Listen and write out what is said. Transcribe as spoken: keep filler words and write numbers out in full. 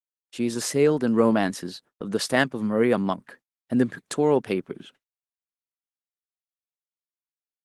She is assailed in romances of the stamp of Maria Monk and in pictorial papers.